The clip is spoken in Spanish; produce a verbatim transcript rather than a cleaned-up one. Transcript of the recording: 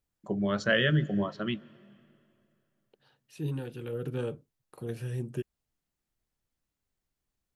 Como vas a ella, ni como vas a mí. Sí, no, yo la verdad, con esa gente